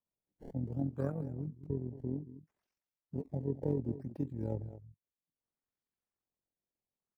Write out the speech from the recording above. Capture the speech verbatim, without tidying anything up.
Son grand-père, Louis Pelletier, est avocat et député du Havre.